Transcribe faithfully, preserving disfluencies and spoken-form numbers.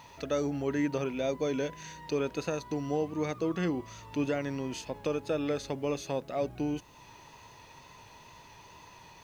हाथटा मोड़ी धरले आ कहले तोर एत साहस तू मो उपरू हाथ उठेबू तू जानिनु सतर चलले सबल सत आ तू